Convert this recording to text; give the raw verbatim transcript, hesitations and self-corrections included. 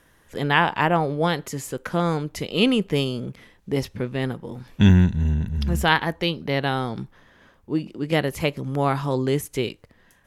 And I, I don't want to succumb to anything that's preventable. Mm-hmm, mm-hmm. And so I, I think that um we, we got to take a more holistic